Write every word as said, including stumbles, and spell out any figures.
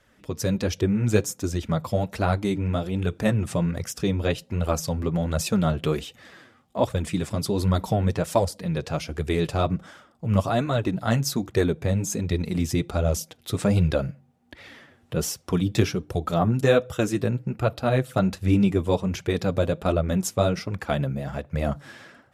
Prozent der Stimmen setzte sich Macron klar gegen Marine Le Pen vom extrem rechten Rassemblement National durch. Auch wenn viele Franzosen Macron mit der Faust in der Tasche gewählt haben, um noch einmal den Einzug der Le Pens in den Élysée-Palast zu verhindern. Das politische Programm der Präsidentenpartei fand wenige Wochen später bei der Parlamentswahl schon keine Mehrheit mehr.